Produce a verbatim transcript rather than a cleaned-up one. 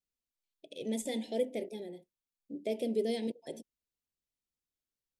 مثلا حوار الترجمة ده، ده كان بيضيع مني وقت.